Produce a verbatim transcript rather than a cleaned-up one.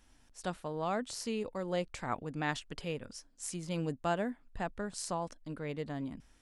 Stuff a large sea or lake trout with mashed potatoes, seasoning with butter, pepper, salt, and grated onion.